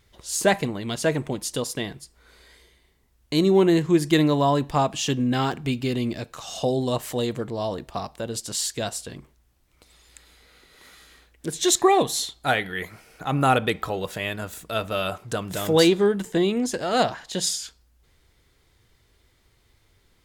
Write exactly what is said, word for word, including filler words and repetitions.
Secondly, my second point still stands. Anyone who is getting a lollipop should not be getting a cola-flavored lollipop. That is disgusting. It's just gross. I agree. I'm not a big cola fan of, of uh, Dum Dums. Flavored things? Ugh, just...